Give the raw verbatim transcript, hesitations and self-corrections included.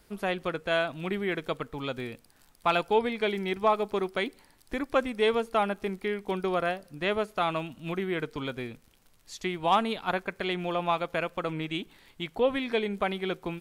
செயல்படுத்த முடிவு எடுக்கப்பட்டுள்ளது. பல கோவில்களின் நிர்வாக பொறுப்பை திருப்பதி தேவஸ்தானத்தின் கீழ் கொண்டுவர தேவஸ்தானம் முடிவு எடுத்துள்ளது. ஸ்ரீ வாணி அறக்கட்டளை மூலமாக பெறப்படும் நிதி இக்கோவில்களின் பணிகளுக்கும்